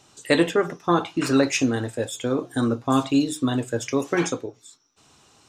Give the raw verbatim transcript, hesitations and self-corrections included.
Editor of the party's election manifesto and the party's manifesto of principles.